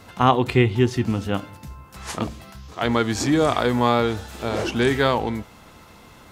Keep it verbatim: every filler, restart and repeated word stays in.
Ah, okay, hier sieht man es, ja. Einmal Visier, einmal äh, Schläger und